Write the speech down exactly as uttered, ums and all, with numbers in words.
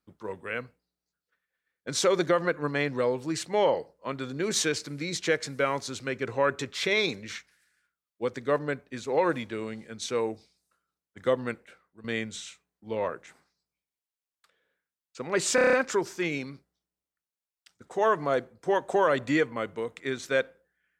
program. And so the government remained relatively small. Under the new system, these checks and balances make it hard to change what the government is already doing, and so the government remains large. So my central theme, the core of my core idea of my book, is that